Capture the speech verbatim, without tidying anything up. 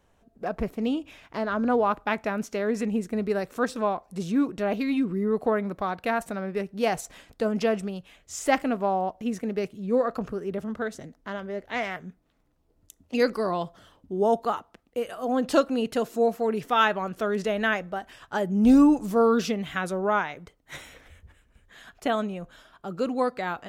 epiphany, and I'm gonna walk back downstairs and he's gonna be like, first of all, did you did I hear you re-recording the podcast? And I'm gonna be like, yes, don't judge me. Second of all, he's gonna be like, you're a completely different person. And I'm gonna be like, I am. Your girl woke up. It only took me till four forty-five on Thursday night, but a new version has arrived. I'm telling you, a good workout